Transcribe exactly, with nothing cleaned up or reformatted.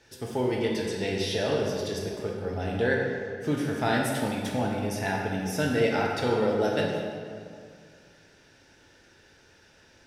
Before we get to today's show, this is just a quick reminder. Food for Finds twenty twenty is happening Sunday, October eleventh.